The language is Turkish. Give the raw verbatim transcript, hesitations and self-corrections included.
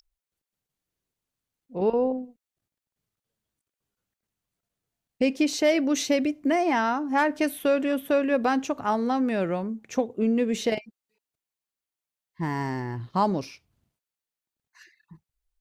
Oo. Peki şey bu şebit ne ya? Herkes söylüyor söylüyor. Ben çok anlamıyorum. Çok ünlü bir şey. He, hamur.